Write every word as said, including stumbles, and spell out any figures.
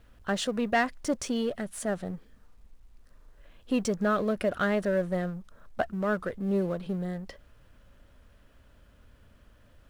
I shall be back to tea at seven." He did not look at either of them, but Margaret knew what he meant.